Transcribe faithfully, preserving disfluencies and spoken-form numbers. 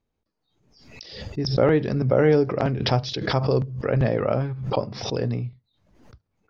He is buried in the burial ground attached to Capel Brenera, Pont Llanelli.